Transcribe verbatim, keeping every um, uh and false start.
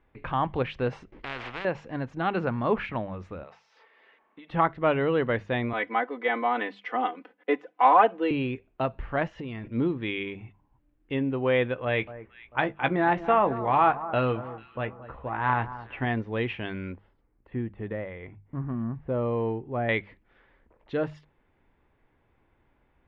accomplish this as this, and it's not as emotional as this. You talked about it earlier by saying, like, Michael Gambon is Trump. It's oddly a prescient movie in the way that, like, I, I mean, I saw a lot of, like, class translations to today. Mm-hmm. So, like, just